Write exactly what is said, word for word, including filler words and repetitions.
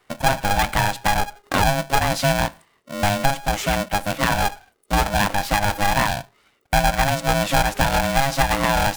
un cuarto de cáspero, aún por encima del dos por ciento fijado por la Reserva Federal. El organismo emisor estadounidense ha dejado